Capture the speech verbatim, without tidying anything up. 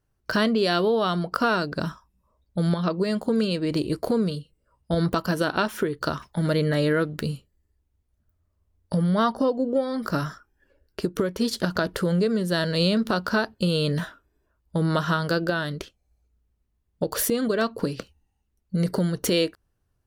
kandi yaaba owa mukaaga omu mwaka gw'enkumi ibiri ikumi omu mpaka za Africa omuri Nairobi. Omu mwaka ogu gwonka Kiprotich akatunga emizaano y'empaka ena omu mahanga gandi. Okusingura kwe nikumuteeka